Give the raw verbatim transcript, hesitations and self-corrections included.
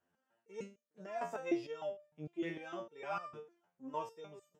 E nessa região em que ele é ampliado, nós temos